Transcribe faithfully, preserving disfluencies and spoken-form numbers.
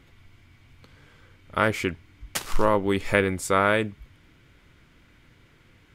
I should probably head inside.